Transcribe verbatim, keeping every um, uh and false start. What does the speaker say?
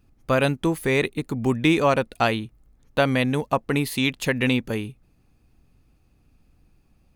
ਪਰੰਤੂ ਫਿਰ ਇੱਕ ਬੁੱਢੀ ਔਰਤ ਆਈ ਤਾਂ ਮੈਨੂੰ ਆਪਣੀ ਸੀਟ ਛੱਡਣੀ ਪਈ.